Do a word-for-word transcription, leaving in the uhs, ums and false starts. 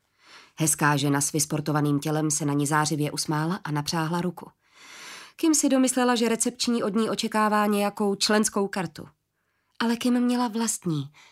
Hezká žena s vysportovaným tělem se na ní zářivě usmála a napřáhla ruku. Kim si domyslela, že recepční od ní očekává nějakou členskou kartu. Ale Kim měla vlastní,